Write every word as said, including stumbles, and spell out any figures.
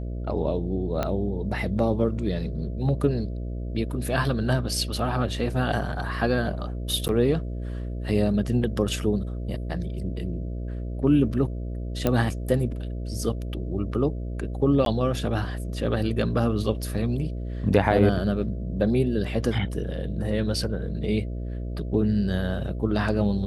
او او او بحبها برضو يعني. ممكن بيكون في احلى منها، بس بصراحة شايفها حاجة اسطورية. هي مدينة برشلونة، يعني ال ال كل بلوك شبه التاني بالظبط، والبلوك كل عمارة شبه شبه اللي جنبها بالظبط، فاهمني؟ دي حقيقة. انا انا ب- بميل للحتت ان هي مثلا ان ايه، تكون آه، كل حاجة